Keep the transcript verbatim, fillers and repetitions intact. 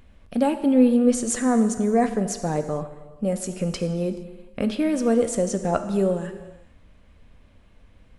"And I've been reading Missus Harmon's New Reference Bible," Nancy continued, "and here is what it says about Beulah.